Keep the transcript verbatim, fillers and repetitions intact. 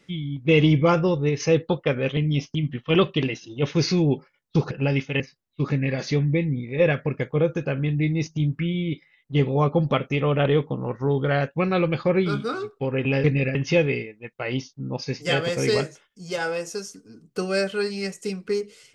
y derivado de esa época de Ren y Stimpy. Fue lo que le siguió, fue su, su ge- la diferencia, su generación venidera, porque acuérdate también Ren y Stimpy llegó a compartir horario con los Rugrats. Bueno, a lo mejor y, y Ajá. por la generancia de, de país, no sé si Y te a haya tocado igual. veces, y a veces tú ves Ren y Stimpy